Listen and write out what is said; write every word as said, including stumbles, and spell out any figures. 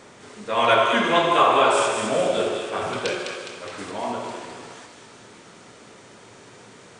dans la plus grande paroisse du monde, enfin peut-être la plus grande,